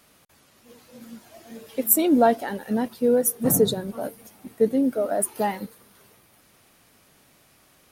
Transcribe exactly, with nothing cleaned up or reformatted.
It seemed like an innocuous decision, but it didn't go as planned.